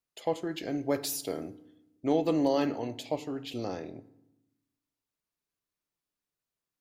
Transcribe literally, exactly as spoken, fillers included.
Totteridge and Whetstone, Northern line on Totteridge Lane.